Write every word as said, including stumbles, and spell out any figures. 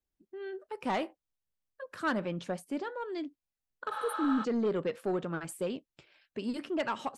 mm, okay, I'm kind of interested. I'm on the, I've just moved a little bit forward on my seat, but you can get that hot